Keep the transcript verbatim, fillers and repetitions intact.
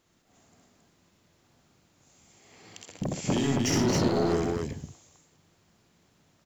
фильм чужой